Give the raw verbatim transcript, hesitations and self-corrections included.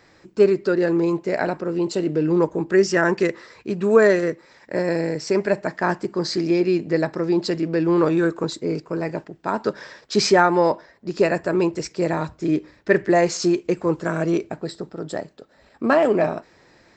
territorialmente alla provincia di Belluno, compresi anche i due eh, sempre attaccati consiglieri della provincia di Belluno, io e il, cons- e il collega Puppato, ci siamo dichiaratamente schierati perplessi e contrari a questo progetto. Ma è una